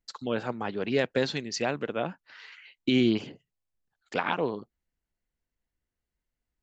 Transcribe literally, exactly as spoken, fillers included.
es como esa mayoría de peso inicial, ¿verdad? Y claro,